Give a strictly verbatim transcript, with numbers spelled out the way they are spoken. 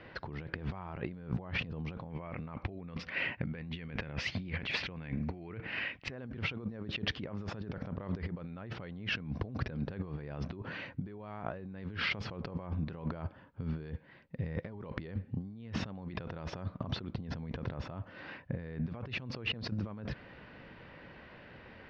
ku rzekę Var i my właśnie tą rzeką Var na północ będziemy teraz jechać w stronę gór. Celem pierwszego dnia wycieczki, a w zasadzie tak naprawdę chyba najfajniejszym punktem tego wyjazdu była najwyższa asfaltowa droga w Europie. Niesamowita trasa, absolutnie niesamowita trasa. dwa tysiące osiemset dwa metry.